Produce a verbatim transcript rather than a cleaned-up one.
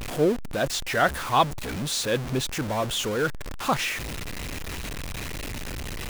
"Oh, that's Jack Hobkins," said Mister Bob Sawyer. "Hush!"